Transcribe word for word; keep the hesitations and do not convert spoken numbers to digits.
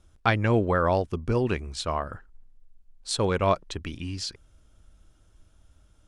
I know where all the buildings are, so it ought to be easy.